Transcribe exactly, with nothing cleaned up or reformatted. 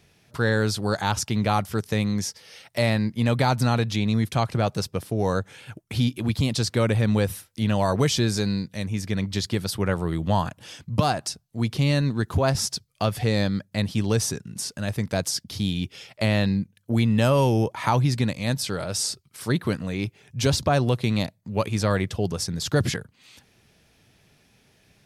prayers, we're asking God for things, and you know, God's not a genie. We've talked about this before. He we can't just go to him with, you know, our wishes and and he's going to just give us whatever we want. But we can request of him and he listens, and I think that's key. And we know how he's going to answer us frequently just by looking at what he's already told us in the scripture.